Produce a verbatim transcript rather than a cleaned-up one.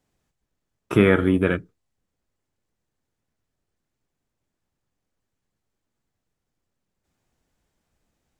Che ridere.